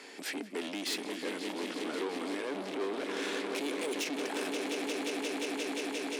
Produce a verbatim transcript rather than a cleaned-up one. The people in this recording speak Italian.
un film bellissimo, veramente una Roma meravigliosa, che è citato